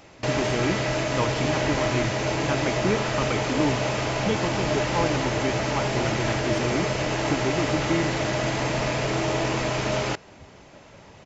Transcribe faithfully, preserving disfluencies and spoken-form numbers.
trên thế giới, đó chính là phim hoạt hình Nàng Bạch Tuyết và Bảy Chú Lùn. Đây có thể được coi là một huyền thoại của làng điện ảnh thế giới, cùng với nội dung phim